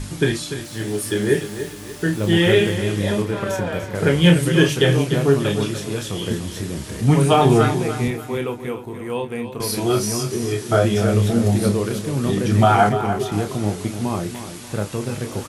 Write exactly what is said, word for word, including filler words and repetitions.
Triste de você ver, porque la mujer tenía miedo de presentar cargos. Para mí es que es muy importante la policía sobre el incidente. Muy valor. ¿Qué fue lo que ocurrió dentro del camión? Eh, Dicen los investigadores que un hombre negro que conocía como Big Mike trató de recoger